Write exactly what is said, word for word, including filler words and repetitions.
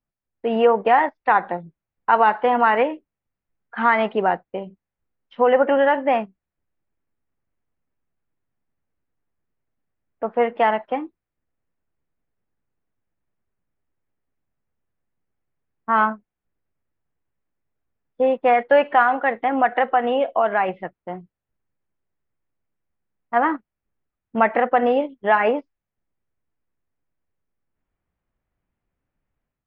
तो ये हो गया स्टार्टर। अब आते हैं हमारे खाने की बात पे। छोले भटूरे रख दें? तो फिर क्या रखें? हाँ ठीक है, तो एक काम करते हैं, मटर पनीर और राइस रखते हैं, है ना? मटर पनीर राइस।